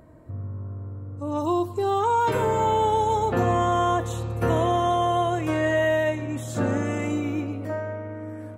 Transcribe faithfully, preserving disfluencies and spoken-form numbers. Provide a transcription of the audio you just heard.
Ofiarować Twojej szyi